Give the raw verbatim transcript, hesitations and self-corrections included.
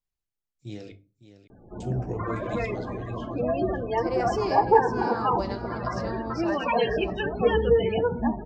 y el, y el azul, rojo y gris más o menos. Sería así, es una buena combinación, ¿sabes?